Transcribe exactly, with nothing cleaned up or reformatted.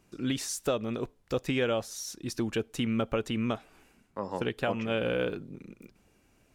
lista, den uppdateras i stort sett timme per timme. Aha, så det kan okay. eh,